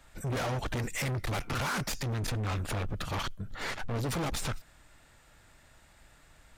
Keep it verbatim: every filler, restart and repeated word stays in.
wenn wir auch den n-quadrat-dimensionalen Fall betrachten. Aber so viel Abstrakt